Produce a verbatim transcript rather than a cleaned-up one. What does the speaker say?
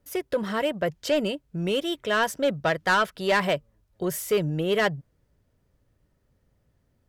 से तुम्हारे बच्चे ने मेरी क्लास में बर्ताव किया है, उससे मेरा